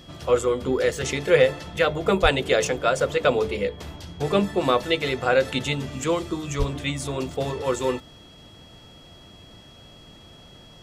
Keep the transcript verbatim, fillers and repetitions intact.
और zone two ऐसे क्षेत्र है जहां भूकंप आने की आशंका सबसे कम होती है। भूकंप को मापने के लिए भारत की जिन zone two, zone three, zone four और जोन